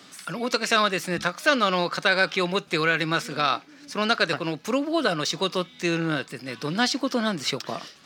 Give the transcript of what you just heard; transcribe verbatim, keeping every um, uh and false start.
あの大竹さんはですね、たくさんのあの肩書きを持っておられますが、その中でこのプロボーダーの仕事っていうのはですね、どんな仕事なんでしょうか。